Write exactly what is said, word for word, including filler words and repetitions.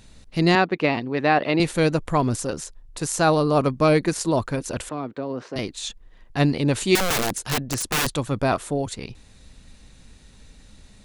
He now began, without any further promises, to sell a lot of bogus lockets at five dollars each, and in a few months had disposed of about forty.